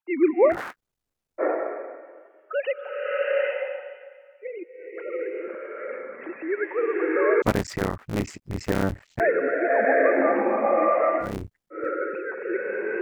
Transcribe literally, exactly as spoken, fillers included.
Pareció, me, me hicieron ahí.